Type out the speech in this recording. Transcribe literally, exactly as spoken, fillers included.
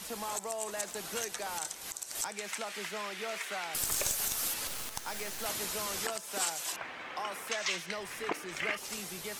to my role as the good guy. I guess luck is on your side. I guess luck is on your side. All sevens, no sixes, rest easy. Guess